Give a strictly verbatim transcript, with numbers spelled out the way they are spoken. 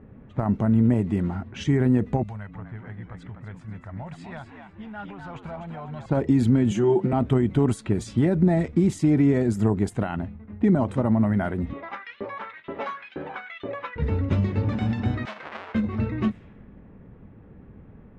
štampanim medijima, širenje pobune protiv egipatskog predsjednika Morsija i naglo zaoštravanje odnosa između NATO i Turske s jedne i Sirije s druge strane. Time otvaramo novinarenje.